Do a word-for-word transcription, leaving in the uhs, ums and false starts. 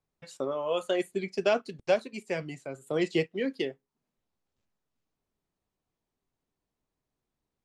sana o sen istedikçe daha, daha çok isteyen bir insansın. Sana hiç yetmiyor ki.